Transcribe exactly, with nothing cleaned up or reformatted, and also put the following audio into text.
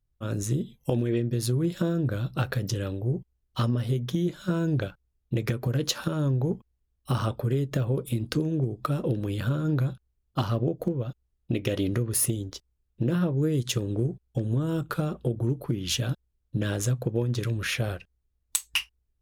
omwebembezi w'ihanga akagira ngu amahe g'ihanga nigakora kihango aha kureetaho entunguuka omu ihanga ahabw'okuba nigarinda obusingye. N'ahabw'ekyo ngu omwaka ogurikwija naaza kubongyera omushaara.